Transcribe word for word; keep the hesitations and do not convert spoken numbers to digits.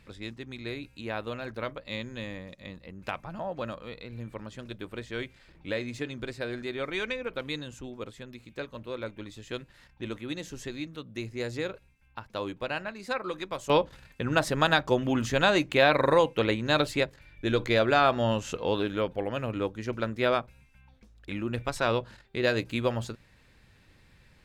presidente Milei y a Donald Trump en, eh, en, en tapa, ¿no? Bueno, es la información que te ofrece hoy la edición impresa del diario Río Negro, también en su versión digital con toda la actualización de lo que viene sucediendo desde ayer hasta hoy, para analizar lo que pasó en una semana convulsionada y que ha roto la inercia de lo que hablábamos, o de lo por lo menos lo que yo planteaba el lunes pasado, era de que íbamos a